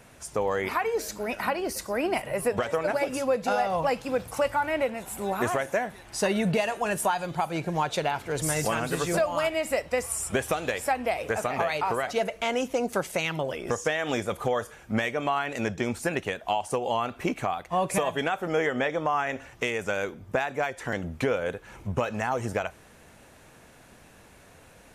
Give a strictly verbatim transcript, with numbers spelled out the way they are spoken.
story. How do you screen? How do you screen it? Is it right the way you would do oh. it? Like you would click on it and it's live. It's right there. So you get it when it's live, and probably you can watch it after as many times as you want. So when is it? This this Sunday. Sunday. This okay. Sunday. All right. Awesome. Correct. Do you have anything for families? For families, of course, Megamind and the Doom Syndicate, also on Peacock. Okay. So if you're not familiar, Megamind is a bad guy turned good, but now he's got a